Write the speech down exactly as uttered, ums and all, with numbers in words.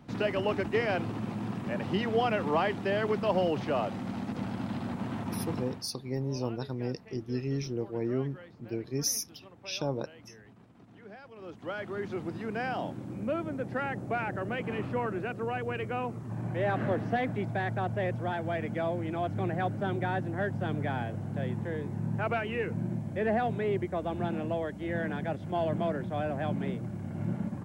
Let's take a look again, and he won it right there with the hole shot. Forêt s'organise en armée et dirige le royaume de Risk Shavat. You have one of those drag racers with you now. Moving the track back or making it shorter, is that the right way to go? Yeah, for safety's fact, I'd say it's the right way to go. You know, it's going to help some guys and hurt some guys, to tell you the truth. How about you? It'll help me because I'm running a lower gear and I got a smaller motor, so it'll help me.